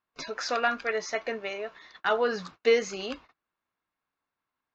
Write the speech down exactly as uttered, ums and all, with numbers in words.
took so long for the second video. I was busy.